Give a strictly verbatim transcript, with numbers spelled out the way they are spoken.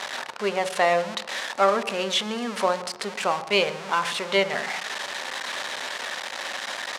We have found or occasionally want to drop in after dinner.